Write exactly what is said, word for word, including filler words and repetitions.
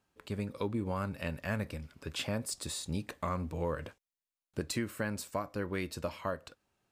giving Obi-Wan and Anakin the chance to sneak on board. The two friends fought their way to the heart